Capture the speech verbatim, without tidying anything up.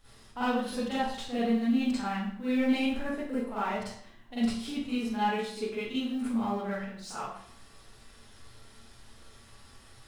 I would suggest that in the meantime we remain perfectly quiet and to keep these matters secret even from Oliver himself.